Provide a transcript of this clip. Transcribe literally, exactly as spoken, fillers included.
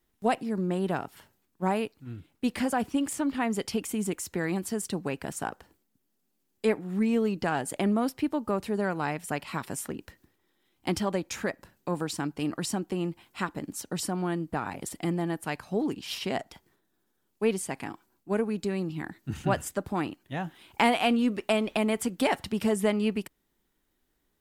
what you're made of, right? Mm. Because I think sometimes it takes these experiences to wake us up. It really does. And most people go through their lives like half asleep until they trip over something or something happens or someone dies. And then it's like, holy shit, wait a second. What are we doing here? What's the point? Yeah. And and you and, and it's a gift because then you become